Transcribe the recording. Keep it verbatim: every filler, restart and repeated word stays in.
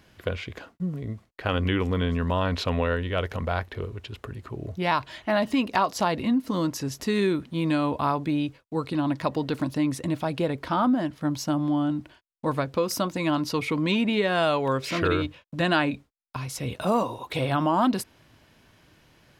eventually kind of noodling in your mind somewhere, you got to come back to it, which is pretty cool. Yeah. And I think outside influences too, you know, I'll be working on a couple different things. And if I get a comment from someone, or if I post something on social media, or if somebody, sure. then I, I say, oh, okay, I'm on to